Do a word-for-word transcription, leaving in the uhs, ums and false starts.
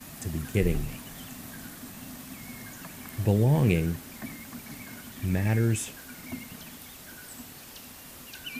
to be kidding me. Belonging matters